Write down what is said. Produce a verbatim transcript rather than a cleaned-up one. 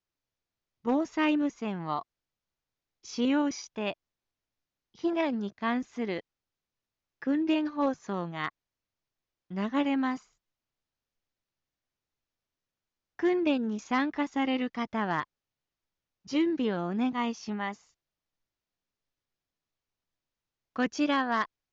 防災無線を使用して避難に関する訓練放送が流れます。訓練に参加される方は準備をお願いします。こちらは